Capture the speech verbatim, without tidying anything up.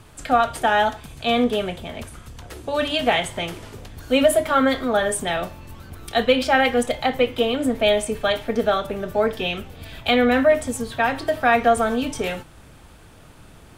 co-op style, and game mechanics. But what do you guys think? Leave us a comment and let us know. A big shout out goes to Epic Games and Fantasy Flight for developing the board game. And remember to subscribe to the Frag Dolls on YouTube.